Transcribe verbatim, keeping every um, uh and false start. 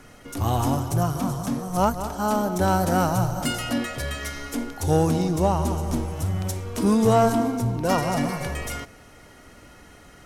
あなたなら恋は不安な